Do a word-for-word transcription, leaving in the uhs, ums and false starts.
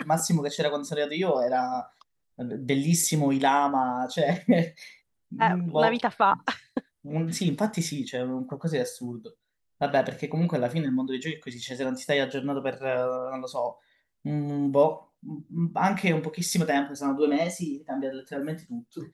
il massimo che c'era quando sono arrivato io era bellissimo i lama, cioè... Eh, una vita fa. Un, sì, infatti sì, cioè un qualcosa di assurdo. Vabbè, perché comunque alla fine il mondo dei giochi è così, cioè se non ti stai aggiornato per, uh, non lo so, un boh, anche un pochissimo tempo, sono due mesi, cambia letteralmente tutto.